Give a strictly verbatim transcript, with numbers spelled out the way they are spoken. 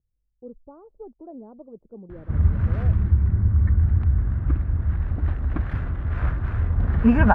ஒரு பாஸ்வேர்ட் கூட ஞாபகம் வச்சுக்க முடியாது. இருங்க